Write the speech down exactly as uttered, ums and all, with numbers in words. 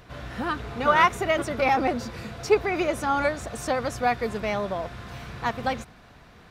No accidents or damage. Two previous owners, service records available. Uh, if you'd like to